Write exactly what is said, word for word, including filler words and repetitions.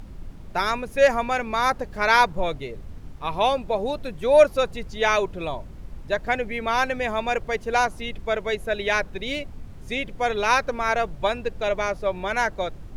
तामसे हमर माथ खराब भऽ गेल आ हम बहुत जोरसँ चिचिया उठलहुँ जखन विमानमे हमर पछिला सीट पर बैसल यात्री सीट पर लात मारब बन्द करबासँ मना कऽ